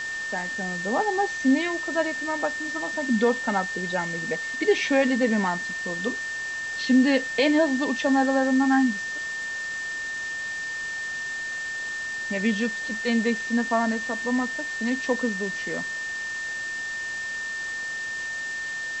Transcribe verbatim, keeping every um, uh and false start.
Sen kanadı var ama sineğe o kadar yakından baktığımız zaman sanki dört kanatlı bir canlı gibi. Bir de şöyle de bir mantık kurdum. Şimdi en hızlı uçan aralarından hangisi? Ya vücut kitle indeksini falan hesaplamazsak sinek çok hızlı uçuyor.